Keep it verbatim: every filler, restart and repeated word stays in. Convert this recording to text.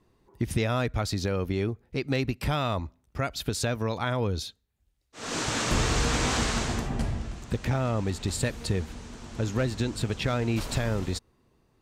If the eye passes over you, it may be calm, perhaps for several hours. The calm is deceptive, as residents of a Chinese town